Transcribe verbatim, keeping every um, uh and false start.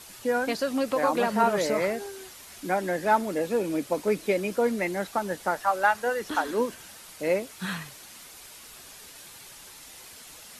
Eso es muy poco glamuroso. No, no es glamuroso, es muy poco higiénico y menos cuando estás hablando de salud, ¿eh?